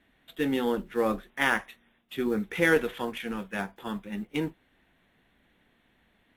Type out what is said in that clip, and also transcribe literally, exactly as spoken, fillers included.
stimulant drugs act to impair the function of that pump and in